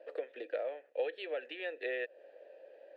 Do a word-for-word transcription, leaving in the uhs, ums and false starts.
complicado. Oye, Valdivia, eh,